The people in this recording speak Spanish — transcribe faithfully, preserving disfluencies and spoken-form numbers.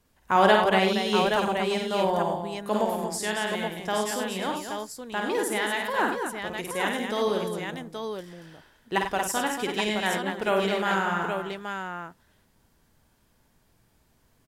Ahora por ahí, ahora estamos, por ahí viendo, estamos viendo cómo funcionan en Estados Unidos, Estados Unidos. También se dan acá, porque se dan en todo el mundo. Se dan en todo el mundo. Las personas que tienen algún problema, problema